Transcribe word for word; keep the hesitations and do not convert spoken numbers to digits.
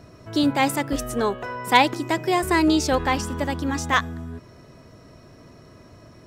菌対策室の佐伯拓也さんに紹介していただきました。